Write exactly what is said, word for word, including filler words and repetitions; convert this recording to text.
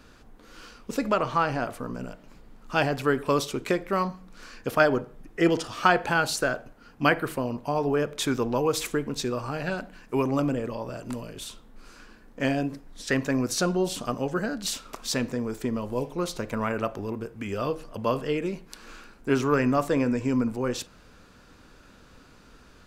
Well, think about a hi-hat for a minute. Hi-hat's very close to a kick drum. If I would able to high pass that microphone all the way up to the lowest frequency of the hi-hat, it would eliminate all that noise. And same thing with cymbals on overheads. Same thing with female vocalists. I can write it up a little bit above, above eighty. There's really nothing in the human voice